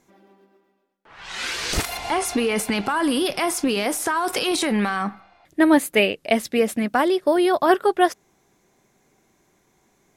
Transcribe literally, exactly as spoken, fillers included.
SBS Nepali SBS south एसियनमा। नमस्ते, SBS नेपालीको यो अर्को प्रश्न